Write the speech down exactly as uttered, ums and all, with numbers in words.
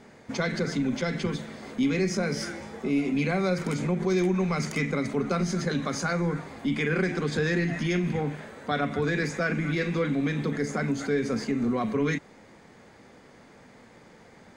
Muchachas y muchachos, y ver esas eh, miradas, pues no puede uno más que transportarse hacia el pasado y querer retroceder el tiempo para poder estar viviendo el momento que están ustedes haciéndolo. Aprovechen.